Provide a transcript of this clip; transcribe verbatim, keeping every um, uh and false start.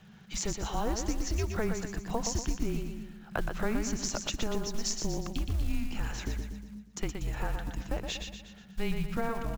He said the highest things in your praise that could possibly be, and the praise of such a girl as Miss Thorpe, even you, Catherine, taking your hand with affection, may be proud of.